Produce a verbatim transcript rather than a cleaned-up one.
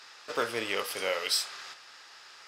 separate video for those.